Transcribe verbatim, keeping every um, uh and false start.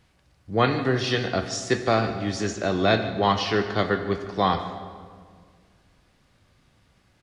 One version of SIPA uses a lead washer covered with cloth.